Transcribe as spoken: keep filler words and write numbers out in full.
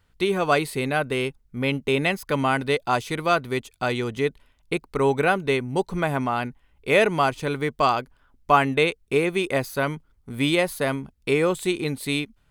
ਭਾਰਤੀ ਹਵਾਈ ਸੈਨਾ ਦੇ ਮੇਨਟੇਨੈਂਸ ਕਮਾਂਡ ਦੇ ਅਸ਼ੀਰਵਾਦ ਵਿੱਚ ਆਯੋਜਿਤ ਇਸ ਪ੍ਰੋਗਰਾਮ ਦੇ ਮੁੱਖ ਮਹਿਮਾਨ ਏਅਰ ਮਾਰਸ਼ਲ ਵਿਭਾਗ ਪਾਂਡੇ ਏ ਵੀ ਐੱਸ ਐੱਮ, ਵੀ ਐੱਸ ਐੱਮ, ਏ ਓ ਸੀ ਇਨ ਸੀ